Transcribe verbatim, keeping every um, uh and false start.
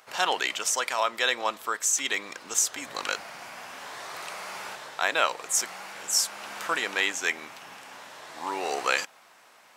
penalty, just like how I'm getting one for exceeding the speed limit. I know, it's a, it's a pretty amazing rule they